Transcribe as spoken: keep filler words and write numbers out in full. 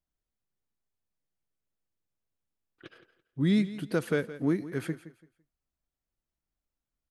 Oui, tout à fait. Oui, effectivement.